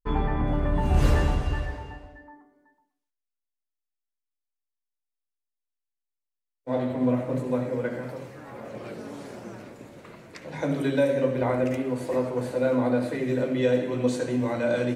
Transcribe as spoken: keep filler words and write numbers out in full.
Assalamualaikum warahmatullahi wabarakatuh. Alhamdulillahi rabbil alamin, wassalatu wassalamu ala sayyidil anbiya'i wal mursalin wa ala alihi